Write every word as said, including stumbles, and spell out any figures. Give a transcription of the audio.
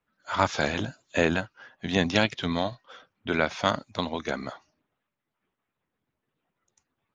Raphaël, elle, vient directement de la fin d'Androgame.